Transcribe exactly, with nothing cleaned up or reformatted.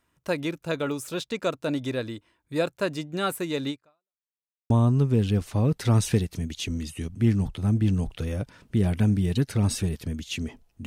ಅರ್ಥಗಿರ್ಥಗಳು ಸೃಷ್ಟಿಕರ್ತನಿಗಿರಲಿ, ವ್ಯರ್ಥ ಜಿಜ್ಞಾಸೆಯಲ್ಲಿ zamanını ve refahı transfer etme biçimimiz diyor. Bir noktadan bir noktaya, bir yerden bir yere transfer etme biçimi.